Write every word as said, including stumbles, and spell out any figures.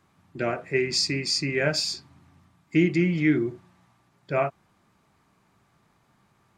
dot a c c s dot e d u dot